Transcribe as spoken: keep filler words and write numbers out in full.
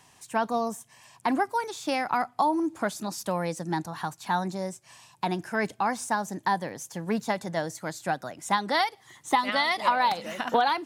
struggles, and we're going to share our own personal stories of mental health challenges and encourage ourselves and others to reach out to those who are struggling. Sound good? Sound, Sound good? good? All right. What I'm